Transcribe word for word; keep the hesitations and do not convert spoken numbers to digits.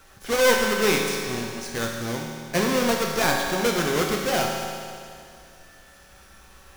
Throw open the gates, screamed the Scarecrow, and we'll make a dash deliver to her to death.